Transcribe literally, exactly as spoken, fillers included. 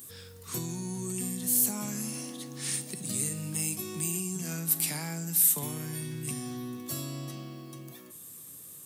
Who would have thought that you'd make me love California?